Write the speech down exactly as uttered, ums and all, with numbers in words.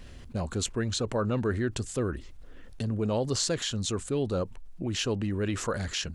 Malchus brings up our number here to thirty, and when all the sections are filled up, we shall be ready for action.